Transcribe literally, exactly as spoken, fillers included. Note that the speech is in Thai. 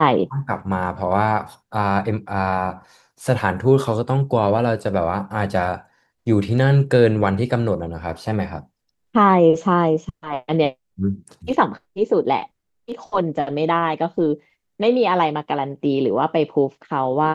ช่ต้องกลับมาเพราะว่าอ่าเอ็มอ่าสถานทูตเขาก็ต้องกลัวว่าเราจะแบบว่าอาจจะอยู่ที่นั่นเกินวันที่กำหนดแล้วนะครับใช่ไหมครับใช่ใช่ใช่อันเนี้ยอืมที่สำคัญที่สุดแหละที่คนจะไม่ได้ก็คือไม่มีอะไรมาการันตีหรือว่าไปพูฟเขาว่า